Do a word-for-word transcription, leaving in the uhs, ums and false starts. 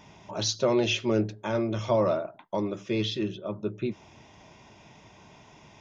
Astonishment and horror on the faces of the people.